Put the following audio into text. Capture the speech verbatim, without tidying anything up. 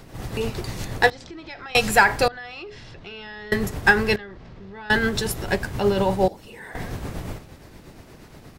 I'm just gonna get my X-Acto knife and I'm gonna run just like a little hole here.